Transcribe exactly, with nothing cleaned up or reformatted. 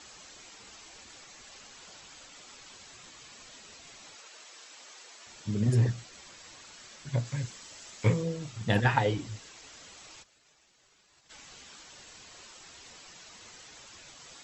بنزهق. يعني ده حقيقي.